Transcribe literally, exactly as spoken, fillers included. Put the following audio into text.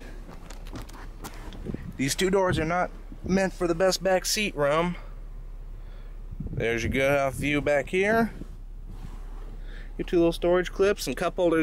These two doors are not meant for the best back seat room. There's your good enough view back here. Your two little storage clips and cup holders